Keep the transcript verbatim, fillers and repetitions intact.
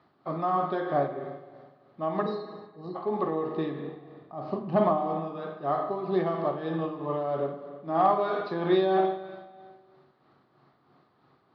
ഒന്നാമത്തെ കാര്യം, നമ്മുടെ വാക്കും പ്രവൃത്തിയും അശുദ്ധമാകുന്നത് യാക്കോബ് ശ്ലീഹ പറയുന്നത് പ്രകാരം നാവ് ചെറിയ